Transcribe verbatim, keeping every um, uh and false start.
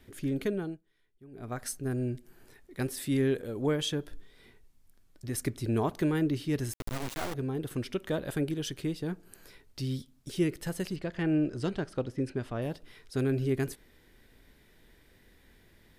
vielen Kindern, jungen Erwachsenen, ganz viel äh, Worship. Es gibt die Nordgemeinde hier, das ist die parochiale Gemeinde von Stuttgart, evangelische Kirche, die hier tatsächlich gar keinen Sonntagsgottesdienst mehr feiert, sondern hier ganz